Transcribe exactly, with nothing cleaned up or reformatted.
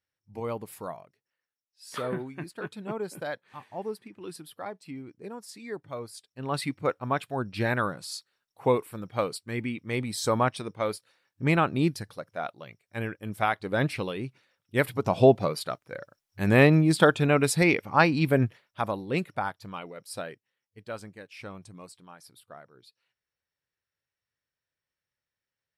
Boil the Frog. So you start to notice that uh, all those people who subscribe to you, they don't see your post unless you put a much more generous quote from the post. Maybe maybe so much of the post, you may not need to click that link. And in, in fact, eventually, you have to put the whole post up there. And then you start to notice, hey, if I even have a link back to my website, it doesn't get shown to most of my subscribers.